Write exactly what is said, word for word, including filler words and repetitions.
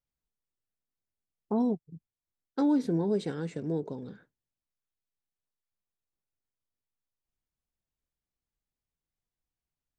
哦，那为什么会想要选木工啊？